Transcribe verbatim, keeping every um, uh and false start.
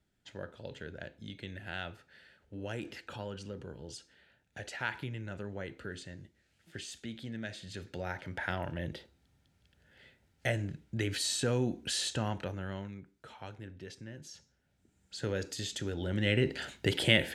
to our culture that you can have white college liberals attacking another white person for speaking the message of black empowerment. And they've so stomped on their own cognitive dissonance so as just to eliminate it, they can't